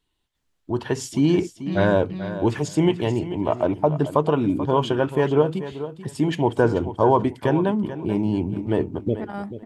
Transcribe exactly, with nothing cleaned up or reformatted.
وتحسيه آه وتحسيه م- يعني م- لحد الفترة اللي هو شغال فيها دلوقتي، تحسيه مش مبتذل، هو بيتكلم يعني م- م- م- اه